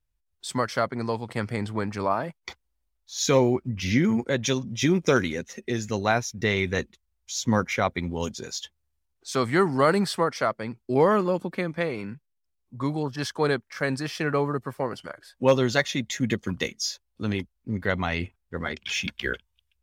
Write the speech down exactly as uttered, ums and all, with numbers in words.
Smart Shopping and Local campaigns win July? So June uh, June thirtieth is the last day that Smart Shopping will exist. So if you're running Smart Shopping or a local campaign, Google's just going to transition it over to Performance Max. Well, there's actually two different dates. Let me, let me grab my grab my sheet here.